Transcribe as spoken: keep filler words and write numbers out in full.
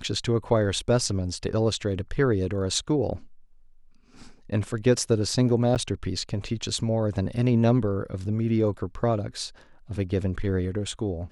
anxious to acquire specimens to illustrate a period or a school, and forgets that a single masterpiece can teach us more than any number of the mediocre products of a given period or school.